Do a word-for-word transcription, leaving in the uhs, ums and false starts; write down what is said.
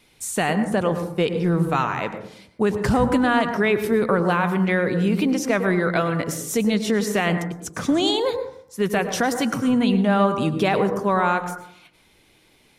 scents that'll fit your vibe. With coconut, grapefruit, or lavender, you can discover your own signature scent. It's clean, so it's that trusted clean that you know that you get with Clorox.